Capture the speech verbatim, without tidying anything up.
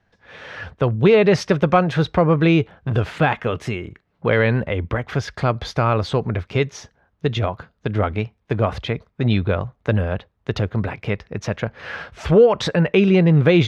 The weirdest of the bunch was probably The Faculty, wherein a breakfast club-style assortment of kids, the jock, the druggie, the goth chick, the new girl, the nerd, the token black kid, et cetera, thwart an alien invasion